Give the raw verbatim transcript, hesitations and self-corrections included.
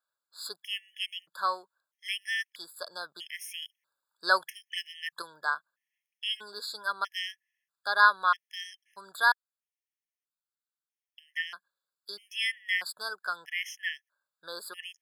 ꯁꯨꯇꯤꯒꯤ ꯅꯤꯡꯊꯧ ꯂꯩꯉꯥꯛꯀꯤ ꯆꯠꯅꯕꯤ ꯑꯁꯤ ꯂꯧꯊꯣꯛꯂꯕ ꯃꯇꯨꯡꯗ ꯏꯪ ꯂꯤꯁꯤꯡ ꯑꯃꯒ ꯇꯔꯥꯃꯥꯄꯜ ꯍꯨꯝꯗ꯭ꯔꯥ ꯏꯟꯗꯤꯌꯟ ꯅꯦꯁꯅꯦꯜ ꯀꯪꯒ꯭ꯔꯦꯁꯅ ꯃꯦꯖꯣꯔꯤꯇꯤ